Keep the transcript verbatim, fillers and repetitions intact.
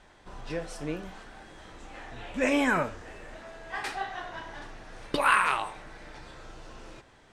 Just me. Bam! Wow!